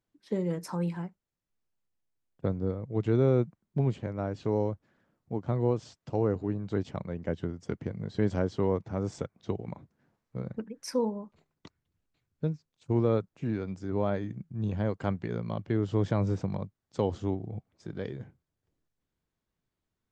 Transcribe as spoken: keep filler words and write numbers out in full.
所以我觉得超厉害。真的，我觉得目前来说，我看过头尾呼应最强的应该就是这篇了，所以才说它是神作嘛。对，没错。但除了巨人之外，你还有看别的吗？比如说像是什么咒术之类的。